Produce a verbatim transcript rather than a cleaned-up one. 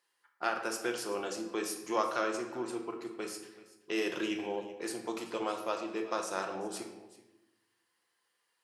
hartas personas y pues yo acabé ese curso porque pues el ritmo es un poquito más fácil de pasar música